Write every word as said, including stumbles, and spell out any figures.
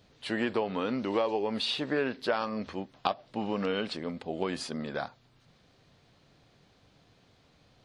주기도문 누가복음 십일 장 앞부분을 지금 보고 있습니다.